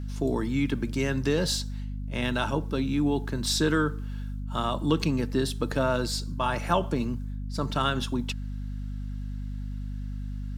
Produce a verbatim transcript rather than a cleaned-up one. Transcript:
for you to begin this, and I hope that you will consider uh, looking at this, because by helping, sometimes we